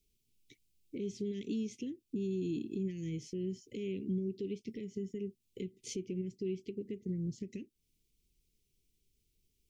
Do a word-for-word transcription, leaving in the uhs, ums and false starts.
Es una isla y, y nada, eso es eh, muy turística. Ese es el, el sitio más turístico que tenemos acá.